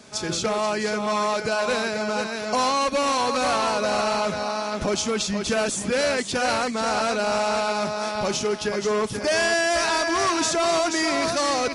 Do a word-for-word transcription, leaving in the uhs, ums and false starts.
چشای مادر من آب آورم، پاشو شکسته کمرم، پاشو که گفته عموشو میخواد